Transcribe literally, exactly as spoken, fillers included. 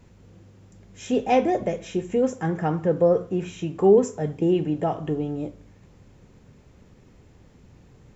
she added that she feels uncomfortable if she goes a day without doing it